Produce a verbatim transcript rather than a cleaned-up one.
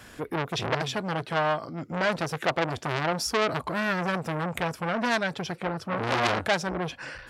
Jó kis hibását, mert hogyha Manchester kap egymástól háromszor, akkor á, az Anthony nem kellett volna, de Garnacho se kellett volna, a Casemiro is.